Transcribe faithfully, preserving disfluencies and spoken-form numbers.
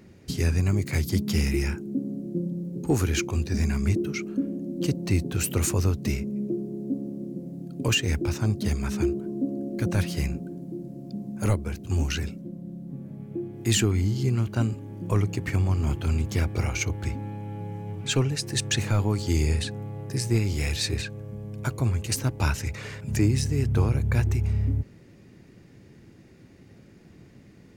ποια δυναμικά και κέρια, που βρίσκουν τη δύναμή τους και τι τους τροφοδοτεί. Όσοι έπαθαν και έμαθαν, καταρχήν, Ρόμπερτ Μούζελ. Η ζωή γινόταν όλο και πιο μονότονη και απρόσωπη. Σε όλες τις ψυχαγωγίες, τις διεγέρσεις, ακόμα και στα πάθη, διείσδυε τώρα κάτι